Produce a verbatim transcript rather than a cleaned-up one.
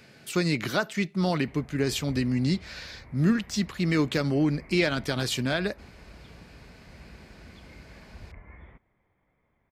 Soigner gratuitement les populations démunies, multiprimées au Cameroun et à l'international.